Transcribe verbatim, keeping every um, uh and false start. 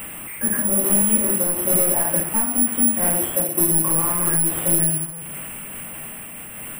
The colony is located at the southeastern edge of the agglomeration.